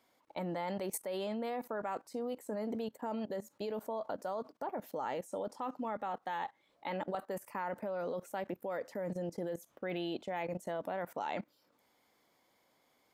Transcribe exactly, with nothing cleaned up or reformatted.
And then they stay in there for about two weeks and then they become this beautiful adult butterfly. So we'll talk more about that and what this caterpillar looks like before it turns into this pretty dragon tail butterfly.